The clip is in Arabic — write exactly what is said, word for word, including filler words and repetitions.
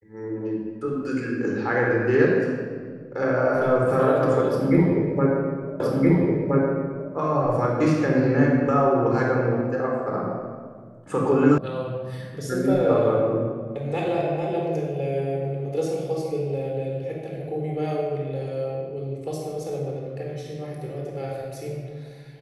يعني ضد ال- الحاجة ديت. آه ف ف- فخرجت من الجيش فالجيش فالجيش اه فالجيش كان هناك بقى وهجم وبتاع ف... فكلنا اه بس انت، خارجين بقى. النقلة النقلة من ال- من المدرسة الخاص لل- للحتة الحكومي بقى، وال- والفصل مثلا بدل ما كان عشرين واحد دلوقتي بقى خمسين.